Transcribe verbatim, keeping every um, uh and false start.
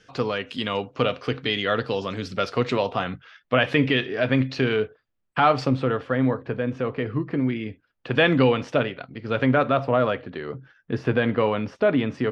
to like, you know, put up clickbaity articles on who's the best coach of all time. But I think it, I think to have some sort of framework to then say, okay, who can we, to then go and study them? Because I think that that's what I like to do, is to then go and study and see,